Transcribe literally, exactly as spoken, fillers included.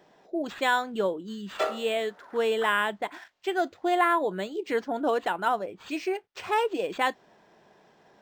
互相有一些推拉在。这个推拉我们一直从头讲到尾，其实拆解一下